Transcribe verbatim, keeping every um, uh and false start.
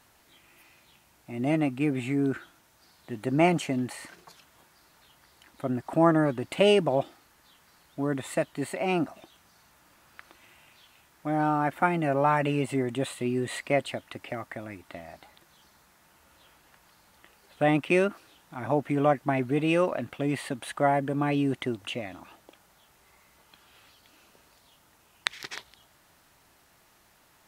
And then it gives you the dimensions from the corner of the table where to set this angle. Well, I find it a lot easier just to use SketchUp to calculate that. Thank you. I hope you liked my video, and please subscribe to my YouTube channel.